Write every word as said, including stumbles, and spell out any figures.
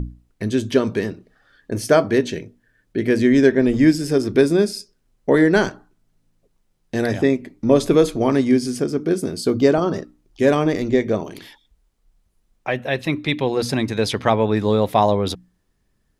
and just jump in and stop bitching, because you're either going to use this as a business or you're not. And I yeah. think most of us want to use this as a business. So get on it, get on it and get going. I, I think people listening to this are probably loyal followers